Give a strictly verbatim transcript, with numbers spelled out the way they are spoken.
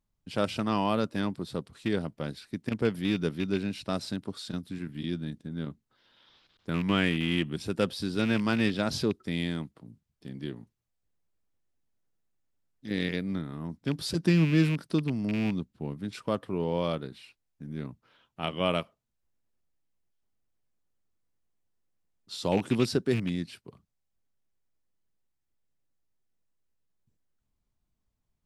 Já acha na hora tempo, sabe por quê, rapaz? Que tempo é vida, vida a gente tá a cem por cento de vida, entendeu? Tamo aí, você tá precisando é manejar seu tempo, entendeu? É, não, tempo você tem o mesmo que todo mundo, pô, vinte e quatro horas, entendeu? Agora, só o que você permite, pô.